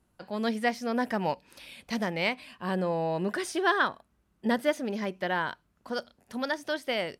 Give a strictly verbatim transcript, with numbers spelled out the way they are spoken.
この日差しの中も。ただね、あのー昔は夏休みに入ったらこ友達として